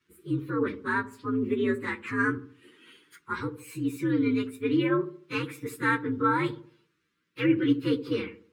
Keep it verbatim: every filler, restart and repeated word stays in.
info at bobs plumbing videos dot com. I hope to see you soon in the next video. Thanks for stopping by. Everybody take care.